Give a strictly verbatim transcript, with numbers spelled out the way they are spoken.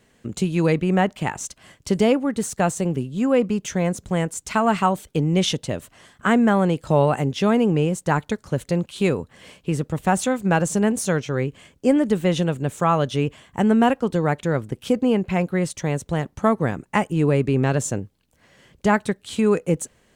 To U A B Medcast. Today we're discussing the U A B Transplants Telehealth Initiative. I'm Melanie Cole, and joining me is Doctor Clifton Q. He's a professor of medicine and surgery in the Division of Nephrology and the medical director of the Kidney and Pancreas Transplant Program at U A B Medicine. Doctor Q, it's